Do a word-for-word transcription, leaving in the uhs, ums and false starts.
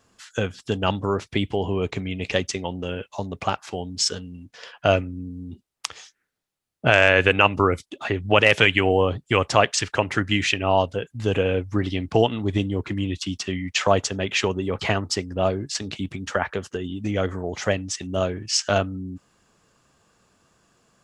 of the number of people who are communicating on the on the platforms, and um, uh, the number of whatever your your types of contribution are that that are really important within your community, to try to make sure that you're counting those and keeping track of the the overall trends in those. Um,